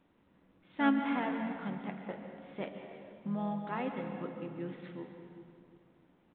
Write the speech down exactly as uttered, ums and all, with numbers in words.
Some parents contacted said more guidance would be useful.